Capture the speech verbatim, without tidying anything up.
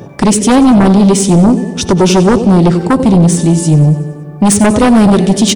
Крестьяне молились ему, чтобы животные легко перенесли зиму. Несмотря на энергетическую